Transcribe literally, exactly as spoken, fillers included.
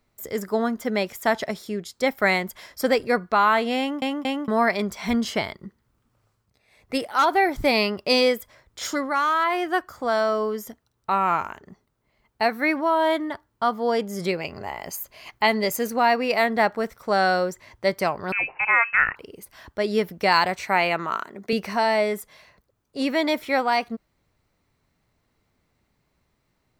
is going to make such a huge difference so that you're buying more intention. The other thing is try the clothes on. Everyone avoids doing this, and this is why we end up with clothes that don't really fit bodies. But you've got to try them on, because even if you're like,